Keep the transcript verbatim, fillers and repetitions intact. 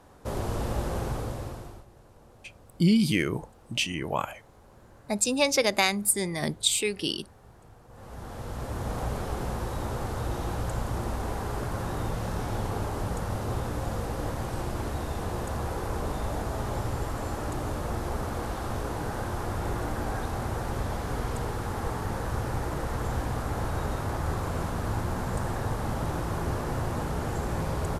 E U G Y。 那今天这个单字呢 Chugi